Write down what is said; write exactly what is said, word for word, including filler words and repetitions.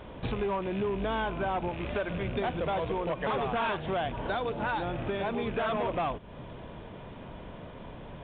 Actually on the new Nas album, he said a few things That's about you on the title track. That was hot. You know what I'm saying? That means that all about.